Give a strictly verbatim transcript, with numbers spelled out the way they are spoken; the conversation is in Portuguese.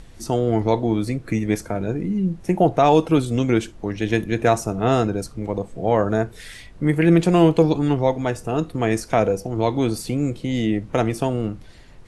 São jogos incríveis, cara. E sem contar outros números, tipo G T A San Andreas, como God of War, né? Infelizmente eu não, tô, não jogo mais tanto, mas, cara, são jogos, assim, que pra mim são